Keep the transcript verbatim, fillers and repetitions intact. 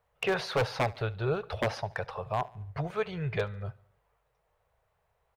Que soixante-deux trois cent quatre-vingts Bouvelinghem